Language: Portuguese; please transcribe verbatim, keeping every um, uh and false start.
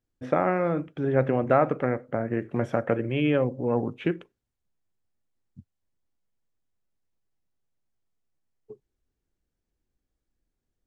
começar? Precisa já ter uma data para começar a academia, algo, algo do tipo?